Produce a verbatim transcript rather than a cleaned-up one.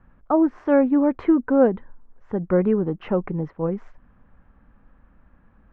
"Oh, sir, you are too good," said Bertie with a choke in his voice.